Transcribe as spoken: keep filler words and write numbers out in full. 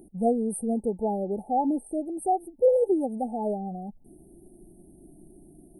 Those who enter Briarwood Hall must show themselves worthy of the high honor.